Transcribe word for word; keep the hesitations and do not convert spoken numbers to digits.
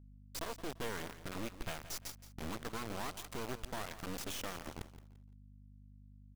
South will vary for the week past, and we can run watch for a reply from Missus Charlotte.